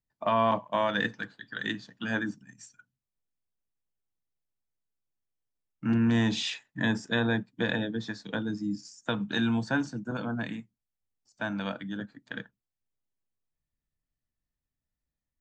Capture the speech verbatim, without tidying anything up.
اه اه لقيت لك فكرة، ايه شكلها لذيذ. ماشي، اسألك بقى يا باشا سؤال لذيذ. طب المسلسل ده بقى انا ايه، استنى بقى اجيلك في الكلام.